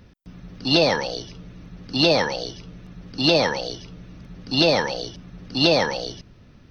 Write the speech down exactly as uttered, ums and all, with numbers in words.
laurel, laurel, laurel, laurel, laurel.